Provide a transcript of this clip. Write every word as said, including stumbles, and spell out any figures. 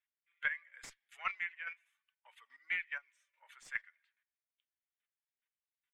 bang is one millionth of a millionth of a second.